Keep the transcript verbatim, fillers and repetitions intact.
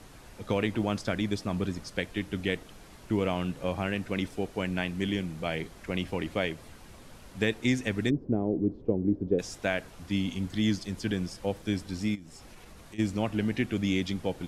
According to one study, this number is expected to get to around one hundred twenty-four point nine million by twenty forty-five. There is evidence now which strongly suggests that the increased incidence of this disease is not limited to the aging population.